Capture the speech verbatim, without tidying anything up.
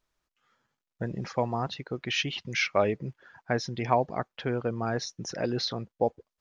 Wenn Informatiker Geschichten schreiben, heißen die Hauptakteure meistens Alice und Bob.